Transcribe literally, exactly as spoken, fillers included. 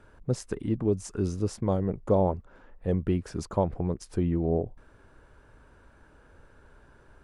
Mister Edwards is this moment gone, and begs his compliments to you all.